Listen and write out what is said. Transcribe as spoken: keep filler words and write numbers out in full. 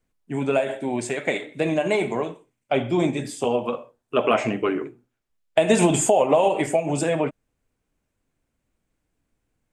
you would like to say, okay, then in a neighborhood, I do indeed solve Laplacian equal U. And this would follow if one was able